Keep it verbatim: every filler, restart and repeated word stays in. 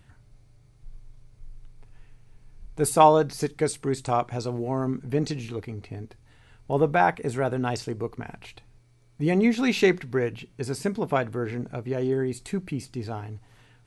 The solid Sitka spruce top has a warm, vintage-looking tint, while the back is rather nicely book-matched. The unusually shaped bridge is a simplified version of Yairi's two-piece design,